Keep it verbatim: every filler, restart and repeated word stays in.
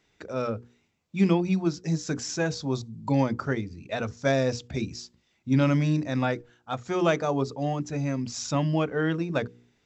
uh, you know, he was his success was going crazy at a fast pace. You know what I mean? And like I feel like I was on to him somewhat early. Like